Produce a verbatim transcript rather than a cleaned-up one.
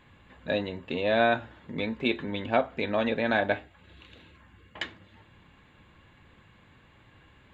Đây những cái uh, miếng thịt mình hấp thì nó như thế này đây.